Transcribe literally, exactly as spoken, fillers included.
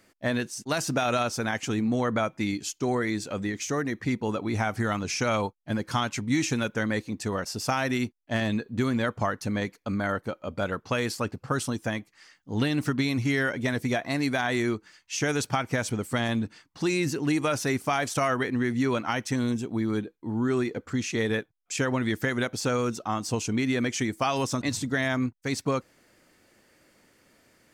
And it's less about us and actually more about the stories of the extraordinary people that we have here on the show and the contribution that they're making to our society and doing their part to make America a better place. I'd like to personally thank Lynn for being here. Again, if you got any value, share this podcast with a friend. Please leave us a five-star written review on iTunes. We would really appreciate it. Share one of your favorite episodes on social media. Make sure you follow us on Instagram, Facebook.